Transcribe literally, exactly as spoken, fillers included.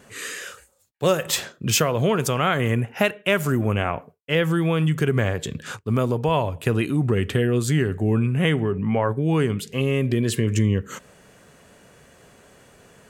But the Charlotte Hornets on our end had everyone out. Everyone you could imagine. LaMelo Ball, Kelly Oubre, Terry Rozier, Gordon Hayward, Mark Williams, and Dennis Smith Junior